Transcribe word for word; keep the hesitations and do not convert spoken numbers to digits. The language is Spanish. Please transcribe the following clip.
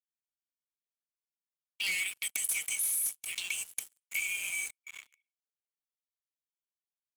Claro, natación es súper lindo.